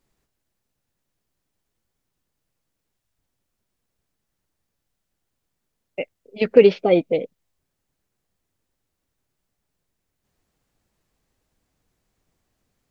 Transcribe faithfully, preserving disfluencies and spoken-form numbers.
え、ゆっくりしたいって。